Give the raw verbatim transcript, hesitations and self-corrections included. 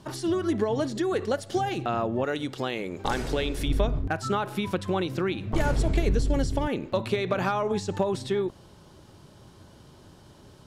Absolutely, bro. Let's do it. Let's play. Uh, what are you playing? I'm playing FIFA? That's not FIFA twenty-three. Yeah, it's okay. This one is fine. Okay, but how are we supposed to...